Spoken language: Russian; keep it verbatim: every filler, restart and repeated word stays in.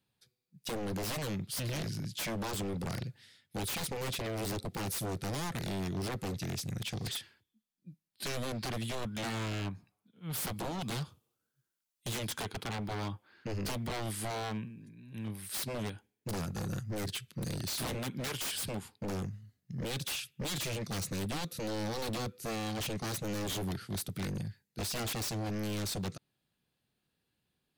тем магазинам, mm-hmm. чью базу мы брали. Вот сейчас мы начали уже закупать свой товар, и уже поинтереснее началось. Ты в интервью для ФБУ, да? Июньское, которое было. Mm-hmm. Ты был в, в Смуве. Да, да, да. Мерч у меня есть. Мерч Смув. Да. Мерч, мерч очень классно идет, но он идет очень классно на живых выступлениях. То есть я сейчас его не особо